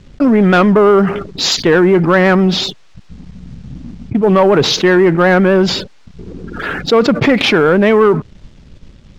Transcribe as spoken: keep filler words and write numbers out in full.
remember stereograms? People know what a stereogram is? So it's a picture, and they were